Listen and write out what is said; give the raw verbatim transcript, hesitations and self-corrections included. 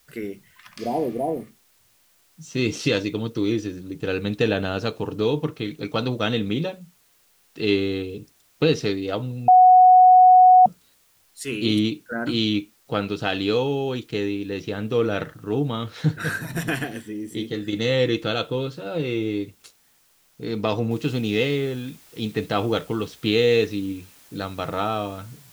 Que grave, grave. Sí, sí, así como tú dices, literalmente de la nada se acordó porque él, él cuando jugaba en el Milan, eh, pues se veía un... Sí, Y, claro. y cuando salió y que le decían dólar Roma Sí, y que sí. el dinero y toda la cosa, eh, eh, bajó mucho su nivel, intentaba jugar con los pies y la embarraba.